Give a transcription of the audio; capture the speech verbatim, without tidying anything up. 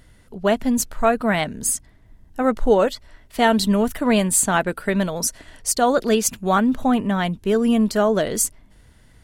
Weapons programs. A report found North Korean cyber criminals stole at least one point nine billion dollars